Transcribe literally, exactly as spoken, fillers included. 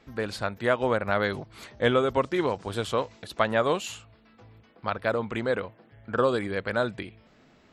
del Santiago Bernabéu. En lo deportivo, pues eso, España dos, marcaron primero Rodri de penalti